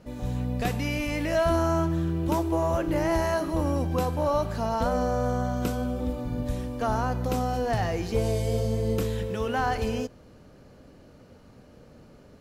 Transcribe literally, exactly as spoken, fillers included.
Kadilia popo dehu baboka katola ye nulai